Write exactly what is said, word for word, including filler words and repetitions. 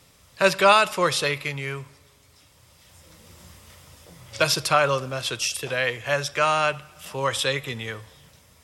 Has God forsaken you? That's the title of the message today. Has God forsaken you?